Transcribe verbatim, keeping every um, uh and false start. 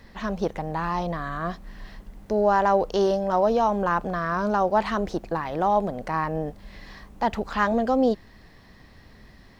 ทำผิดกันได้นะตัวเราเองเราก็ยอมรับนะเราก็ทำผิดหลายรอบเหมือนกันแต่ทุกครั้งมันก็มี